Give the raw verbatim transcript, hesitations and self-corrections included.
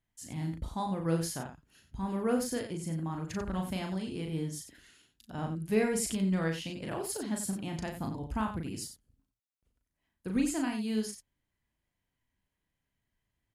and palmarosa. Palmarosa is in the monoterpenal family. It is um, very skin nourishing. It also has some antifungal properties. The reason I use